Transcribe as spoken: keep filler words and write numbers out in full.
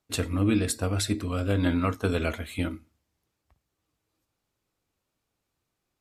Chernóbil estaba situada en el norte de la región.